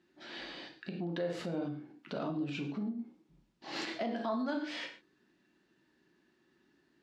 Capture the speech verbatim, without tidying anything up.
Ik moet even de ander zoeken. En Anne,